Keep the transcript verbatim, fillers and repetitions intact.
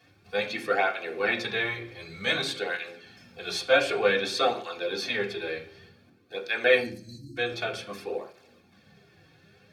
Thank you for having your way today and ministering in a special way to someone that is here today that they may have been touched before.